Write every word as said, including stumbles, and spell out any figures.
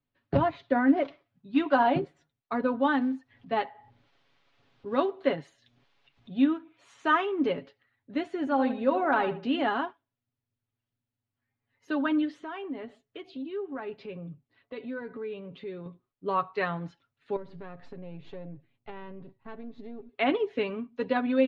Gosh darn it, you guys are the ones that wrote this. You signed it. This is all your idea. So when you sign this, it's you writing that you're agreeing to lockdowns, forced vaccination, and having to do anything the W